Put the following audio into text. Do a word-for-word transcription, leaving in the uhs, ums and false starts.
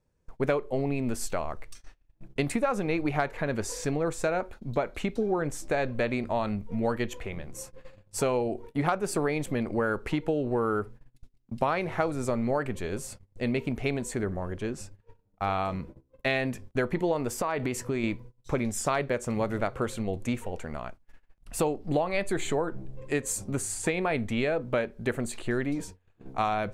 without owning the stock. In two thousand eight, we had kind of a similar setup, but people were instead betting on mortgage payments. So you had this arrangement where people were buying houses on mortgages and making payments to their mortgages. Um, and there are people on the side basically putting side bets on whether that person will default or not. So long answer short, it's the same idea, but different securities. Uh,